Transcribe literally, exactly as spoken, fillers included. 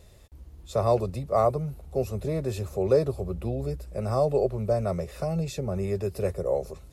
Ze haalde diep adem, concentreerde zich volledig op het doelwit en haalde op een bijna mechanische manier de trekker over.